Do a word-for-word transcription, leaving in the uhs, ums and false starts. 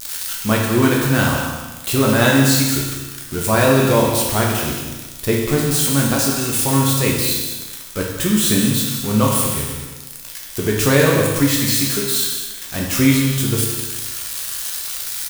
Might ruin a canal, kill a man in secret, revile the gods privately, take presents from ambassadors of foreign states, but two sins were not forgiven: the betrayal of priestly secrets and treason to the